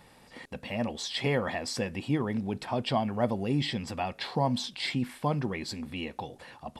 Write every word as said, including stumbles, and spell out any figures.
The panel's chair has said the hearing would touch on revelations about Trump's chief fundraising vehicle, a